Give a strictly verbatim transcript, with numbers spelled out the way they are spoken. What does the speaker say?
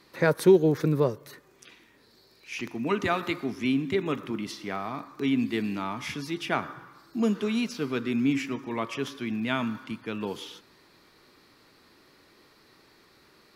herzurufen wird. Și cu multe alte cuvinte mărturisea, îi îndemna și zicea: mântuiți-vă din mijlocul acestui neam ticălos.